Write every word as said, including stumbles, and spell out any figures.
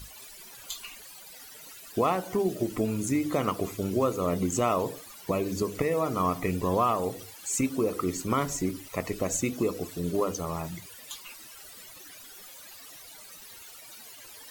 Watu hupumzika na kufungua zawadi zao walizopewa na wapendwa wao siku ya Krismasi katika siku ya kufungua zawadi.